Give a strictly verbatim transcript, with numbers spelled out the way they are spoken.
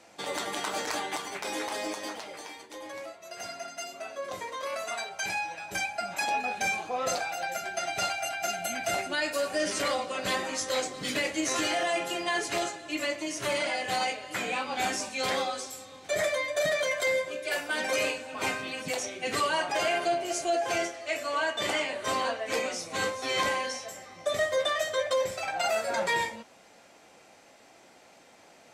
Μα εγώ δεν ζω γονατιστός, είμαι της Γερακίνας γιος, είμαι της Γερακίνας γιος. Κι αν μ' ανοίγουνε πληγές, εγώ αντέχω τις φωτιές, εγώ αντέχω τις φωτιές.